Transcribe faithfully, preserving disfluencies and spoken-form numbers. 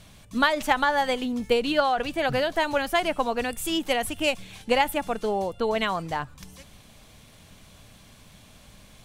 mal llamada del interior. ¿Viste? Lo que no está en Buenos Aires como que no existen. Así que gracias por tu, tu buena onda.